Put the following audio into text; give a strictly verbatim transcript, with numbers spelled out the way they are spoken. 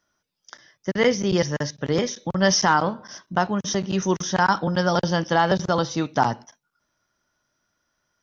Tres dies després, un assalt va aconseguir forçar una de les entrades de la ciutat.